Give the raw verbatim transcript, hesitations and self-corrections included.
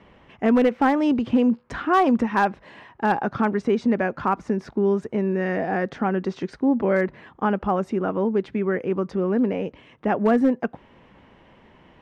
And when it finally became time to have uh, a conversation about cops in schools in the uh, Toronto District School Board on a policy level, which we were able to eliminate, that wasn't a